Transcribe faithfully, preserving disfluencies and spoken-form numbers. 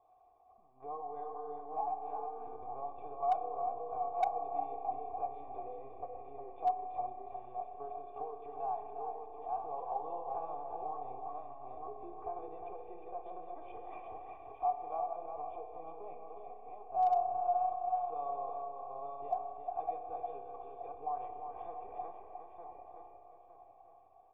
go wherever we want. We've been going through the Bible, and I just happen to be in this section today, Second Peter chapter two, verses four through nine. So a little kind of warning, this is kind of an interesting section of Scripture. It talks about some interesting things. Uh, so, yeah, I guess that's just a warning.